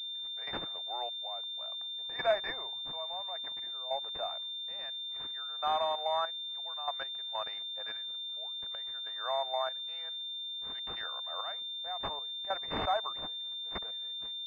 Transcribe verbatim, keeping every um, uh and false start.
is based in the World Wide Web. Indeed I do, so I'm on my computer all the time. And if you're not online, you're not making money, and it is important to make sure that you're online and secure, am I right? Absolutely. You gotta be cyber safe.